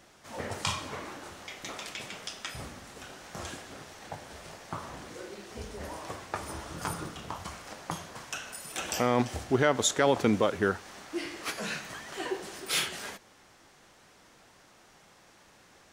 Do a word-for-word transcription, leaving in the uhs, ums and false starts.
Um, we have a skeleton butt here.